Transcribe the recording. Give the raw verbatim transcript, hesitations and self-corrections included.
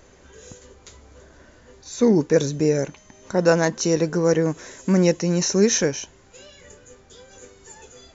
супер сбер когда на теле говорю мне ты не слышишь